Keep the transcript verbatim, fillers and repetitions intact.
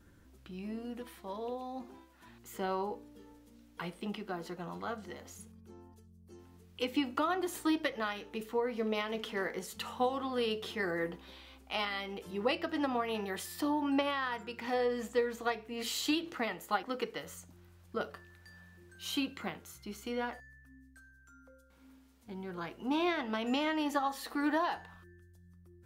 Beautiful. So I think you guys are gonna love this. If you've gone to sleep at night before your manicure is totally cured, and you wake up in the morning and you're so mad because there's like these sheet prints, like look at this, look, sheet prints, do you see that? And you're like, man, my mani's all screwed up.